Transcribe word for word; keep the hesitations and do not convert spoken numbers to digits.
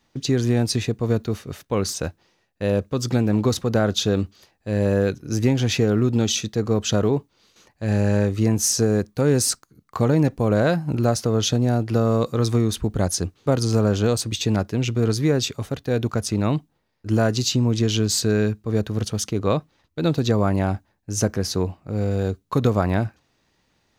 najszybciej rozwijających się powiatów w Polsce. Pod względem gospodarczym zwiększa się ludność tego obszaru, więc to jest kolejne pole dla stowarzyszenia do rozwoju współpracy. Bardzo zależy osobiście na tym, żeby rozwijać ofertę edukacyjną dla dzieci i młodzieży z powiatu wrocławskiego. Będą to działania z zakresu kodowania.